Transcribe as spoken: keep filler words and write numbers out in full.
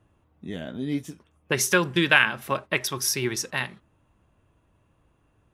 Yeah, they need to. They still do that for Xbox Series X.